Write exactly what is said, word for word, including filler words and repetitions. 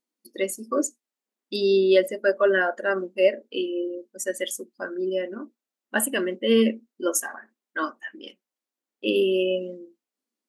tres hijos, y él se fue con la otra mujer, eh, pues a hacer su familia, ¿no? Básicamente lo saben, ¿no? También. Eh,